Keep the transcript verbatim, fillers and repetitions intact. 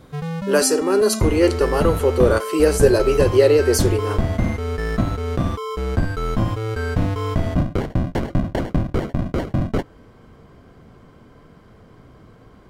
Las hermanas Curiel tomaron fotografías de la vida diaria de Surinam.